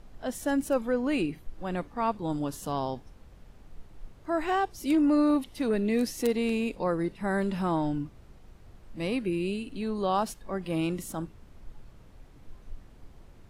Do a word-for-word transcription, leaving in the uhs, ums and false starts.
a sense of relief when a problem was solved. Perhaps you moved to a new city or returned home. Maybe you lost or gained something.